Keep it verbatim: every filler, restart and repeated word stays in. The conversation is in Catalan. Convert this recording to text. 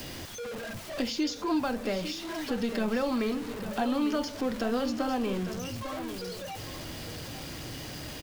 Així es converteix, tot i que breument, en un dels portadors de l'anell.